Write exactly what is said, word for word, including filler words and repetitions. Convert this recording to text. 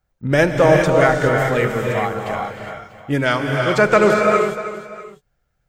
menthol tobacco flavored vodka, you know, which I thought was